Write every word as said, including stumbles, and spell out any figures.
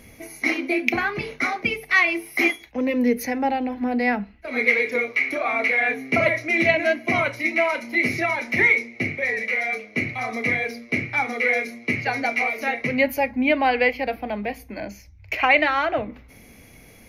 Und im Dezember dann nochmal der. Und jetzt sagt mir mal, welcher davon am besten ist. Keine Ahnung.